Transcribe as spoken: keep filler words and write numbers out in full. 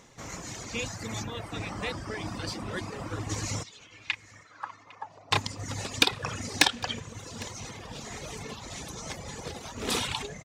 Kink to my motherfucking death break. That's your birthday.